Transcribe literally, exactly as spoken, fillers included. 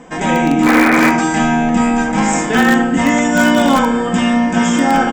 Standing alone in the shadow.